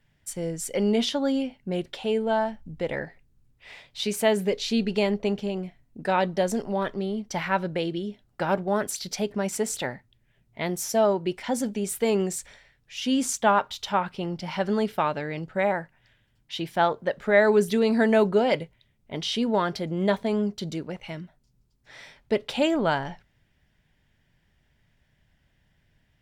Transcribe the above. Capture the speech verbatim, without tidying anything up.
initially made Kayla bitter. She says that she began thinking, God doesn't want me to have a baby. God wants to take my sister. And so, because of these things, she stopped talking to Heavenly Father in prayer. She felt that prayer was doing her no good, and she wanted nothing to do with him. But Kayla